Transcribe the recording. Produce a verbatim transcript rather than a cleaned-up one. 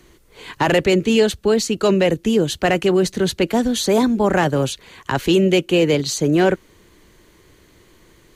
Arrepentíos, pues, y convertíos, para que vuestros pecados sean borrados, a fin de que del Señor